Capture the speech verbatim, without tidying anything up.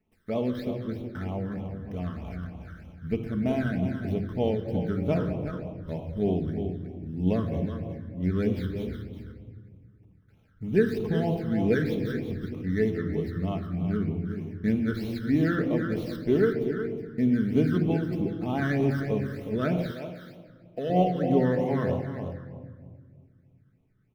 fellowship with our God. The command is a call to develop a holy, loving relationship. This call to relationship with the Creator was not new. In the sphere of the Spirit, invisible to eyes of flesh, all your heart,